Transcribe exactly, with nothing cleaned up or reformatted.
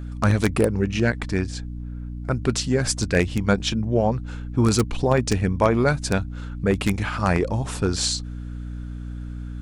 I have again rejected, and but yesterday he mentioned one who has applied to him by letter, making high offers.